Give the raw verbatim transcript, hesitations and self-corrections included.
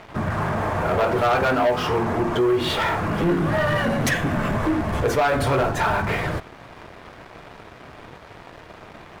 Da war Dragan auch schon gut durch. Es war ein toller Tag.